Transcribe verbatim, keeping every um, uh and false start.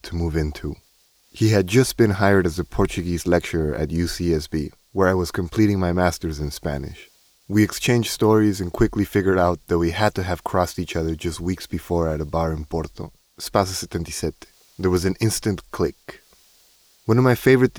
to move into. He had just been hired as a Portuguese lecturer at U C S B, where I was completing my master's in Spanish. We exchanged stories and quickly figured out that we had to have crossed each other just weeks before at a bar in Porto, Espacio seventy-seven. There was an instant click. One of my favorite